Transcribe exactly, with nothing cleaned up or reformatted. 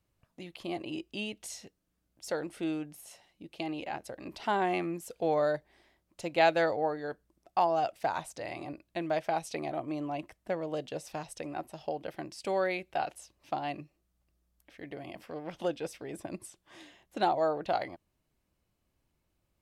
you can't eat, eat certain foods, you can't eat at certain times or together, or you're all out fasting. And, and by fasting, I don't mean like the religious fasting. That's a whole different story. That's fine if you're doing it for religious reasons. It's not where we're talking about.